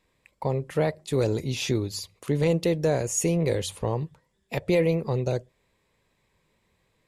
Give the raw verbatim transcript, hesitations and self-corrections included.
Contractual issues prevented the singers from appearing on the